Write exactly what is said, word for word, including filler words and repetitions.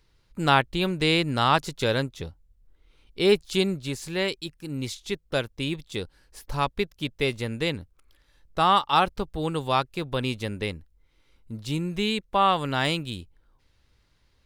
भरतनाट्यम दे नाच चरण च, एह् चि'न्न जिसलै इक निश्चत तरतीब च स्थापत कीते जंदे न तां अर्थपूर्ण वाक्य बनी जंदे न, जिं'दी भावनाएं गी